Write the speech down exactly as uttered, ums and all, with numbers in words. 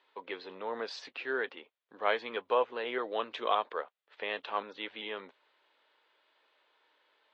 gives enormous security, rising above Layer one to Opera, Phantom Z V M.